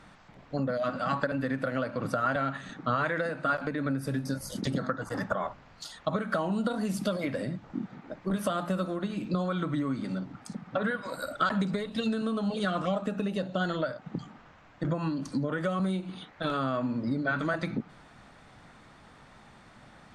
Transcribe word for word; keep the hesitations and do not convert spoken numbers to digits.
ഉണ്ട്. അത്തരം ചരിത്രങ്ങളെ കുറിച്ച് ആരാ ആരുടെ താല്പര്യമനുസരിച്ച് സൃഷ്ടിക്കപ്പെട്ട ചരിത്രമാണ്. അപ്പൊ ഒരു കൗണ്ടർ ഹിസ്റ്ററിയുടെ ഒരു സാധ്യത കൂടി നോവലിൽ ഉപയോഗിക്കുന്നുണ്ട്. അവര് ആ ഡിബേറ്റിൽ നിന്ന് നമ്മൾ യാഥാർത്ഥ്യത്തിലേക്ക് എത്താനുള്ള, ഇപ്പം ഒറിഗാമി ഈ മാത്തമാറ്റിക്